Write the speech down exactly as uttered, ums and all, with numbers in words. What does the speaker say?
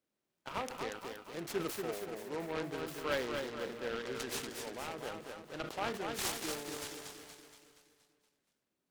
out there into the fold, a little more into the fray than their agency will allow them, and apply those skills